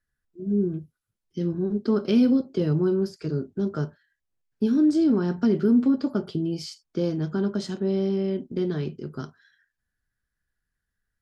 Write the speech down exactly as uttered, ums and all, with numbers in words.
うん。でも本当、英語って思いますけど、なんか、日本人はやっぱり文法とか気にして、なかなか喋れないっていうか、